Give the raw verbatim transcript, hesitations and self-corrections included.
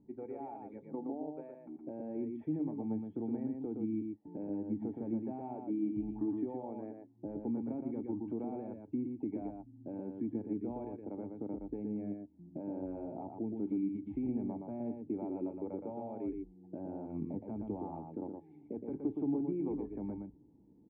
editoriale che promuove eh, il cinema come strumento di, eh, di socialità, di, di inclusione, eh, come pratica culturale e artistica eh, sui territori attraverso rassegne eh, appunto di, di cinema, festival, laboratori eh, e tanto altro. E per questo motivo che siamo